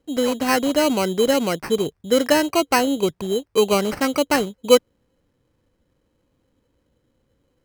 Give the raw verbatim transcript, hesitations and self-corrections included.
ଦୁଇ ଧାଡ଼ିର ମନ୍ଦିର ମଝିରେ ଦୁର୍ଗାଙ୍କ ପାଇଁ ଗୋଟିଏ ଓ ଗଣେଶଙ୍କ ପାଇଁ ଗୋଟିଏ